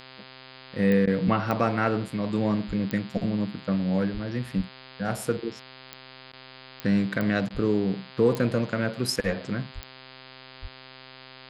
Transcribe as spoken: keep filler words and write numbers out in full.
É, uma rabanada no final do ano que não tem como não fritar no óleo, mas enfim, graças a Deus tenho caminhado pro, tô tentando caminhar pro certo, né?